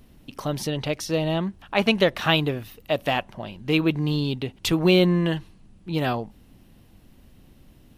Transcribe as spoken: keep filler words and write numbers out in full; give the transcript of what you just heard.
Clemson and Texas A and M, I think they're kind of at that point. They would need to win, you know,